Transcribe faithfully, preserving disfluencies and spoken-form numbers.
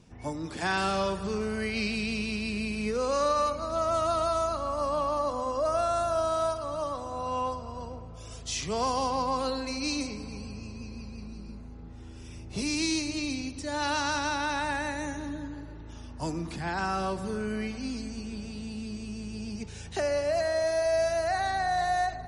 On Calvary, oh, surely he died on Calvary. Hey,